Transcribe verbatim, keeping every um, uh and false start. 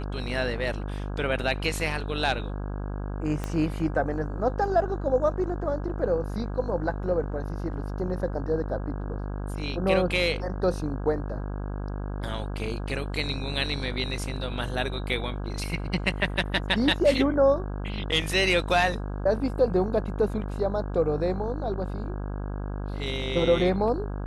oportunidad de verlo. Pero ¿verdad que ese es algo largo? Y sí, sí, también es, no tan largo como One Piece, no te voy a mentir, pero sí como Black Clover, por así decirlo, sí tiene esa cantidad de capítulos. Sí, unos creo que... ciento cincuenta. Ah, ok, creo que ningún anime viene siendo más largo que One Piece. Sí, sí hay uno. ¿En serio? ¿Cuál? ¿Has visto el de un gatito azul que se llama Torodemon, algo así? Eh... Torodemon.